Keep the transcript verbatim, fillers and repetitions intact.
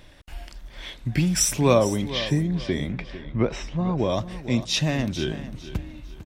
Be slow in choosing, but slower in changing.